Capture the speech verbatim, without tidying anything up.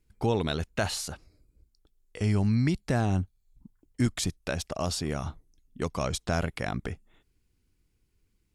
kolmelle tässä. Ei ole mitään yksittäistä asiaa, joka olisi tärkeämpi